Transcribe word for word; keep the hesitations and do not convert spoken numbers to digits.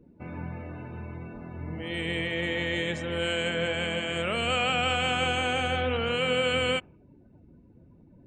Miserere.